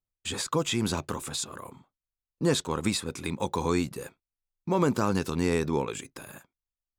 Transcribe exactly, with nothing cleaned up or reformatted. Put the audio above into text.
že skočím za profesorom. Neskôr vysvetlím, o koho ide. Momentálne to nie je dôležité.